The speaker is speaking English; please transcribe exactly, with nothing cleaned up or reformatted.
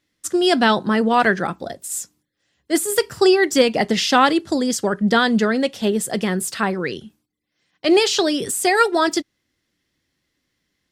Ask me about my water droplets. This is a clear dig at the shoddy police work done during the case against Tyre. Initially, Sarah wanted